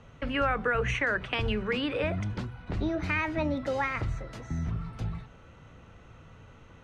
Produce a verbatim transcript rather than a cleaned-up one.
Give you a brochure. Can you read it? Do you have any glasses?